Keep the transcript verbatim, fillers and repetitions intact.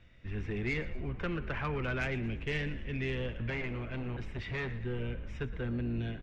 الجزائرية، وتم التحول على أي المكان اللي بينوا أنه استشهاد ستة من